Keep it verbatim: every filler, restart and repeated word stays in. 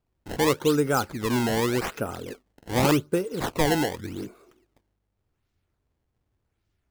sono collegati da numerose scale, rampe e scale mobili.